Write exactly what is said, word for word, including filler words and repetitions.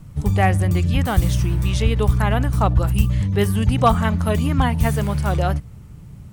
خوب در زندگی دانشجویی ویژه دختران خوابگاهی به زودی با همکاری مرکز مطالعات